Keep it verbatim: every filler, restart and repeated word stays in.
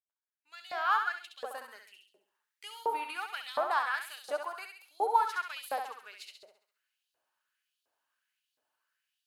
મને આ મંચ પસંદ નથી. તેઓ વિડીયો બનાવનારા સર્જકોને ખૂબ ઓછા પૈસા ચૂકવે છે.